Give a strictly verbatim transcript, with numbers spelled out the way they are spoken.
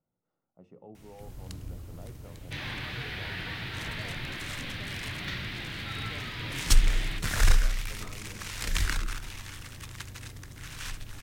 Als je overal gewoon een slechte lifestyle hebt.